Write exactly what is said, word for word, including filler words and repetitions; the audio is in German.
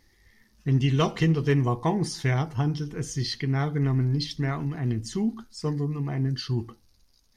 Wenn die Lok hinter den Waggons fährt, handelt es sich genau genommen nicht mehr um einen Zug, sondern um einen Schub.